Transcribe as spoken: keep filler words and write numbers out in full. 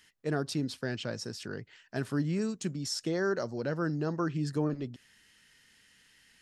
in our team's franchise history. And for you to be scared of whatever number he's going to